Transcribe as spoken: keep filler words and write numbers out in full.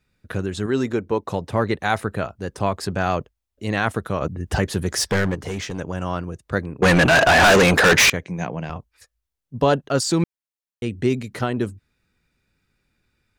There's a really good book called Target Africa that talks about, in Africa, the types of experimentation that went on with pregnant women. I, I highly encourage checking that one out. But assuming a big kind of